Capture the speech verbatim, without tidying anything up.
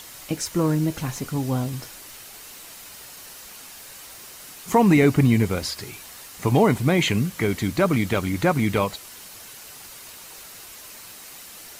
exploring the classical world. From the Open University. For more information, go to w w w dot